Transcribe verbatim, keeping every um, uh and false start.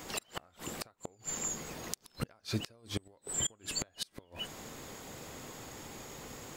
uh, tackle, it actually tells you what, what is best for